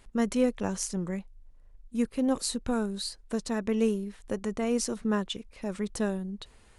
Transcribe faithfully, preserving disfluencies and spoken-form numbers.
My dear Glastonbury, you cannot suppose that I believe that the days of magic have returned.